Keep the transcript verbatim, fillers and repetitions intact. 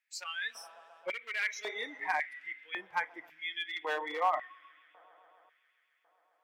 size, but it would actually impact people, impact the community where we are.